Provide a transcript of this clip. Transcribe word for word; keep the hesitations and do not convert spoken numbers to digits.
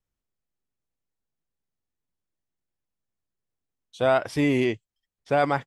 O sea, sí, o sea, más